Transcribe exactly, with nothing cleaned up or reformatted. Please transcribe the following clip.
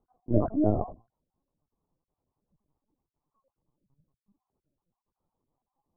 Not now.